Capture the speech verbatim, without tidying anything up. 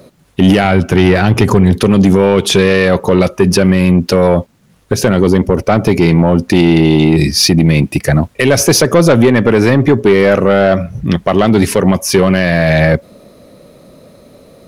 gli altri, anche con il tono di voce o con l'atteggiamento. Questa è una cosa importante che in molti si dimenticano. E la stessa cosa avviene per esempio per, parlando di formazione